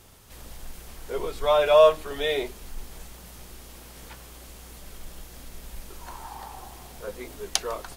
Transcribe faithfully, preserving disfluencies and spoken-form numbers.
It was right on for me. I think the truck's